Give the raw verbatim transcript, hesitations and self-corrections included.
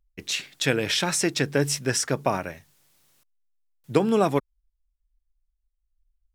Deci, cele șase cetăți de scăpare. Domnul a vorbit